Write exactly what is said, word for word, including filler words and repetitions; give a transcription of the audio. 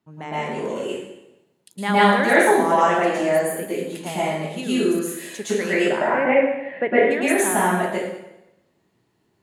manually. Now, now there's, there's a lot of ideas that, that you can use to, to create graphics, but, but here's some that